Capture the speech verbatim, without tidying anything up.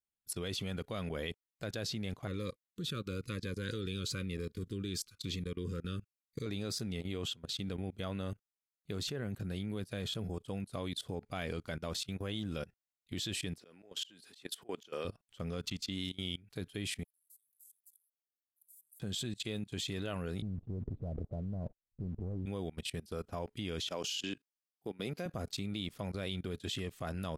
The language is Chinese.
紫微星院的冠维，大家新年快乐！不晓得大家在二零二三年的 To Do List 执行的如何呢？二零二四年又有什么新的目标呢？有些人可能因为在生活中遭遇挫败而感到心灰意冷，于是选择漠视这些挫折，转而汲汲营营在追寻尘世间这些让人应接不暇的烦恼，并不会因为我们选择逃避而消失。我们应该把精力放在应对这些烦恼